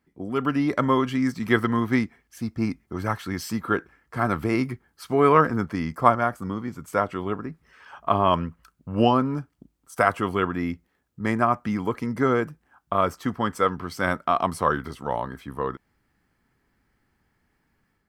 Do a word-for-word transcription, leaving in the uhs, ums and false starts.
Liberty emojis do you give the movie? See, Pete, it was actually a secret, kind of vague spoiler, and that the climax of the movie is at Statue of Liberty. Um, one Statue of Liberty may not be looking good. Uh, it's two point seven percent. Uh, I'm sorry, you're just wrong if you voted.